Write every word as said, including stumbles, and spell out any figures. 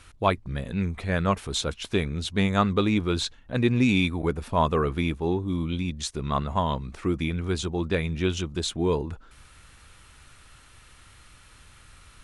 White men care not for such things, being unbelievers, and in league with the father of evil, who leads them unharmed through the invisible dangers of this world.